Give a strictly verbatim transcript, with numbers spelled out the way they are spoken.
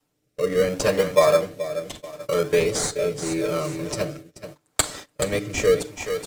or your intended bottom, bottom, or base of the um, antenna, and making sure it's sure it's